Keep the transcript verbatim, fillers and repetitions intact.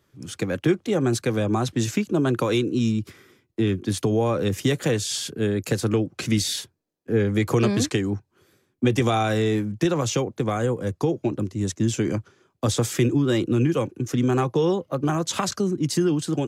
skal være dygtig, og man skal være meget specifik, når man går ind i øh, det store øh, fjerkræskatalog-quiz øh, ved kun at mm. beskrive. Men det, var, øh, det, der var sjovt, det var jo at gå rundt om de her skidesøer, og så finde ud af noget nyt om dem. Fordi man har jo gået, og man har jo trasket i tid og utid rundt